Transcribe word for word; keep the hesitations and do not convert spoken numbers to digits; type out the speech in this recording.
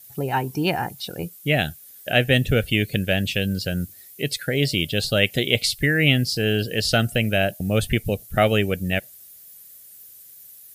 idea, actually. Yeah. I've been to a few conventions and it's crazy. Just like the experience is, is something that most people probably would never